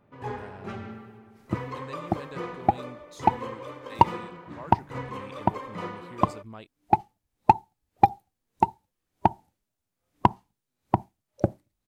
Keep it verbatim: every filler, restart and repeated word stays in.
Um, and then you end up going to a larger company and working on the Heroes of Might.